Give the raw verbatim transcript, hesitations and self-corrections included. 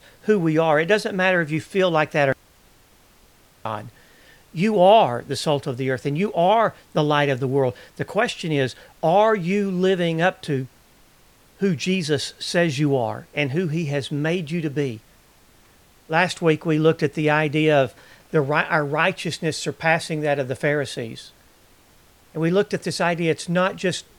who we are. It doesn't matter if you feel like that or not. You are the salt of the earth, and you are the light of the world. The question is, are you living up to who Jesus says you are and who He has made you to be? Last week we looked at the idea of the our righteousness surpassing that of the Pharisees. And we looked at this idea, it's not just